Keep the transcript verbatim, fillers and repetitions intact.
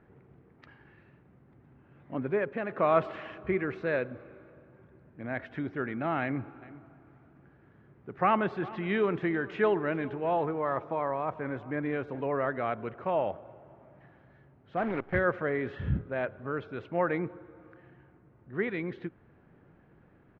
On the day of Pentecost, Peter said in Acts two thirty-nine, "The promise is to you and to your children and to all who are afar off, and as many as the Lord our God would call." So I'm going to paraphrase that verse this morning. Greetings to